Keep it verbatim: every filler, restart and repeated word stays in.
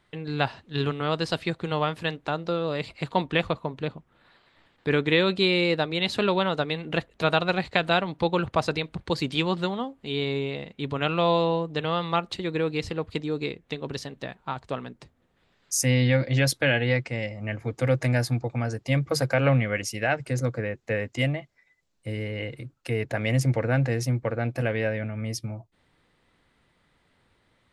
las- los nuevos desafíos que uno va enfrentando es, es complejo, es complejo. Pero creo que también eso es lo bueno, también res- tratar de rescatar un poco los pasatiempos positivos de uno y, y ponerlo de nuevo en marcha, yo creo que ese es el objetivo que tengo presente actualmente. Sí, yo, yo esperaría que en el futuro tengas un poco más de tiempo, sacar la universidad, que es lo que de- te detiene, eh, que también es importante, es importante la vida de uno mismo.